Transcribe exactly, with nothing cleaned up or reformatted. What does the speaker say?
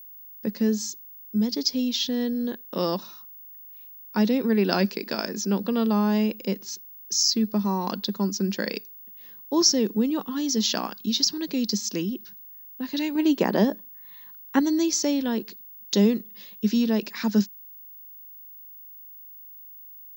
because meditation, ugh, I don't really like it, guys. Not gonna lie, it's super hard to concentrate. Also, when your eyes are shut, you just want to go to sleep. Like, I don't really get it. And then they say, like, don't, if you like have a